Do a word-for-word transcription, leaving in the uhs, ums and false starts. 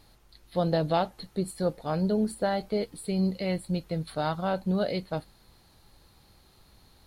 Von der Watt- bis zur Brandungsseite sind es mit dem Fahrrad nur etwa